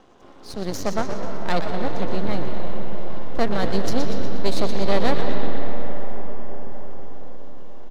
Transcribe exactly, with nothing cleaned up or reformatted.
सूर्य सभा आयत number thirty nine. फरमा दीजिए बेशक मेरा रब